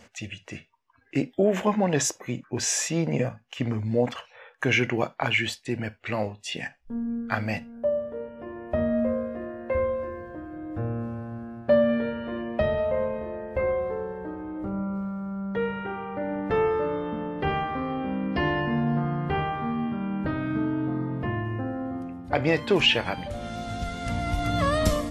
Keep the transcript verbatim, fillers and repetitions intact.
activité. Et ouvre mon esprit aux signes qui me montrent que je dois ajuster mes plans au tien. Amen. À bientôt, cher ami.